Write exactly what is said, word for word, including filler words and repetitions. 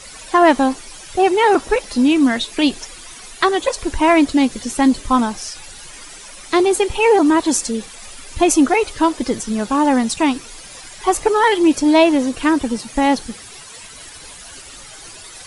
However, they have now equipped a numerous fleet, and are just preparing to make a descent upon us. And His Imperial Majesty, placing great confidence in your valour and strength, has commanded me to lay this account of his affairs before